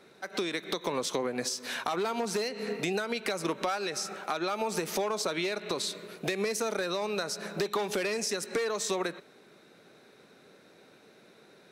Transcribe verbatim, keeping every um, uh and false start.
Contacto directo con los jóvenes. Hablamos de dinámicas grupales, hablamos de foros abiertos, de mesas redondas, de conferencias, pero sobre todo